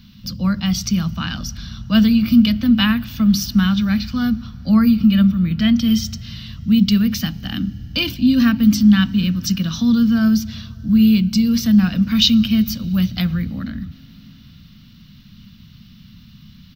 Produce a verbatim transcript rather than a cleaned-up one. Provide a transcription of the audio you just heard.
or S T L files. Whether you can get them back from Smile Direct Club or you can get them from your dentist, we do accept them. If you happen to not be able to get a hold of those, we do send out impression kits with every order.